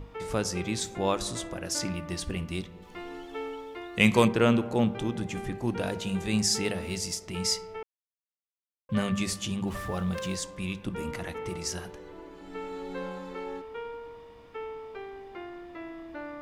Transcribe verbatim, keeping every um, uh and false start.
e fazer esforços para se lhe desprender, encontrando contudo dificuldade em vencer a resistência. Não distingo forma de espírito bem caracterizada.